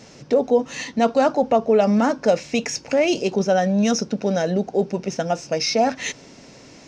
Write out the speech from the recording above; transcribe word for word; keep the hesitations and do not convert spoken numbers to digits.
toko na koya ko pakola MAC Fix Spray et kozala nyonso tout pona look au popé sanga fraîcheur